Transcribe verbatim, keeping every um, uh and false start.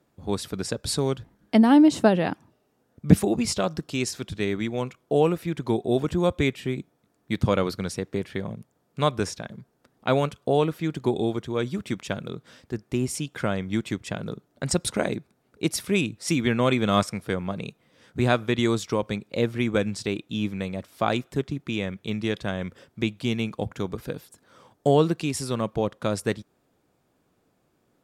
host for this episode. And I'm Ishwarya. Before we start the case for today, we want all of you to go over to our Patreon. You thought I was going to say Patreon. Not this time. I want all of you to go over to our YouTube channel, the Desi Crime YouTube channel, and subscribe. It's free. See, we're not even asking for your money. We have videos dropping every Wednesday evening at five thirty p.m. India time, beginning October fifth. All the cases on our podcast that